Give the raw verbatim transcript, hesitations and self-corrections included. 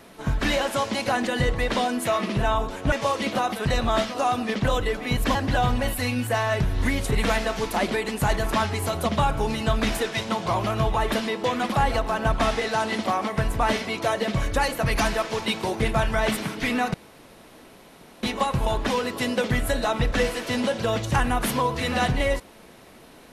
Blaze up the ganja, let me burn some now. No about the cops, so them and come. Me blow the weeds, man long, me sing side. Reach for the grinder, put high grade inside and small piece of tobacco. Me no mix it with no brown or no white. And me burn a fire upon a Babylon in farmer and spy. Because them try to make ganja, put the coke in pan rice. We no give a fuck, roll it in the bristle and me place it in the Dutch. And I'm smoking that nation.